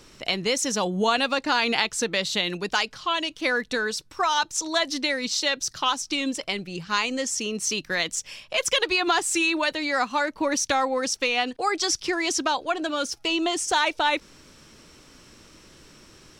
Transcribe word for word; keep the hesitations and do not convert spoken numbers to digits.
And this is a one-of-a-kind exhibition with iconic characters, props, legendary ships, costumes, and behind-the-scenes secrets. It's going to be a must-see whether you're a hardcore Star Wars fan or just curious about one of the most famous sci-fi